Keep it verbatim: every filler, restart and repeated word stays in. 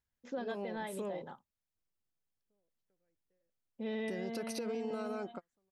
繋がっての、ないみたいそな。へう。で、めちゃくちゃみんななんえ。か、その